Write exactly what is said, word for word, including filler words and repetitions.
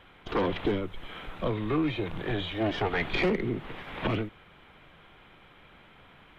thought that illusion is usually king, but in